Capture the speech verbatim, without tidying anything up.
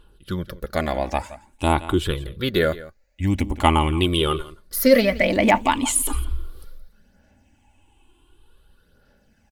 YouTube-kanavalta tämä kyseinen video. YouTube-kanavan nimi on Syrjäteillä Japanissa.